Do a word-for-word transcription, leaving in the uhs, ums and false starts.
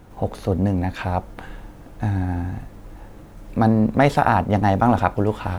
หกศูนย์หนึ่งนะครับมันไม่สะอาดยังไงบ้างล่ะครับคุณลูกค้า